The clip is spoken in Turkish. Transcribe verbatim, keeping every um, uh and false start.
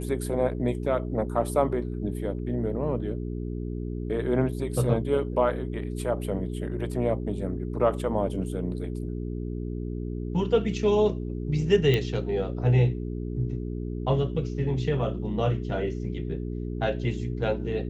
önümüzdeki sene miktar kaçtan belirlediğini fiyat bilmiyorum ama diyor. E, önümüzdeki Aha. sene diyor bay, şey yapacağım geçiyor. Üretim yapmayacağım diyor. Bırakacağım ağacın üzerinde zeytini. Burada birçoğu bizde de yaşanıyor. Hani anlatmak istediğim bir şey vardı. Bunlar hikayesi gibi. Herkes yüklendi.